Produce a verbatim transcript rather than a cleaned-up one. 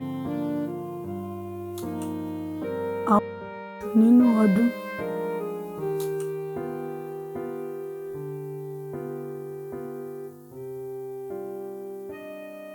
Nínú ọdún.